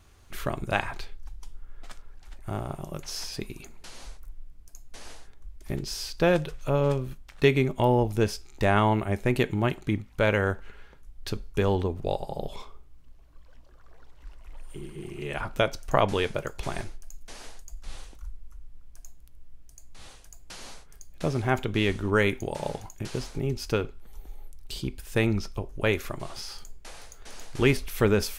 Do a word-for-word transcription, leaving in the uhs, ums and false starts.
from that. Uh, let's see. Instead of digging all of this down, I think it might be better to build a wall. Yeah, that's probably a better plan. It doesn't have to be a great wall. It just needs to keep things away from us. At least for this